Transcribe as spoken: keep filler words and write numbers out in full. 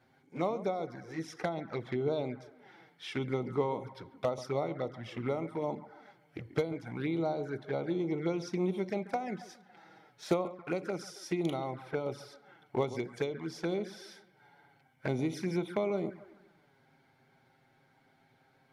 No doubt this kind of event should not go to pass by, but we should learn from, repent, and realize that we are living in very significant times. So let us see now first what the table says, and this is the following.